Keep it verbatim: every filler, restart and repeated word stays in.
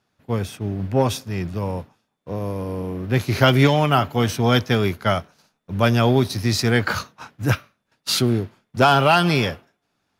koje su u Bosni, do nekih aviona koji su leteli ka Banja Luci, ti si rekao da su dan ranije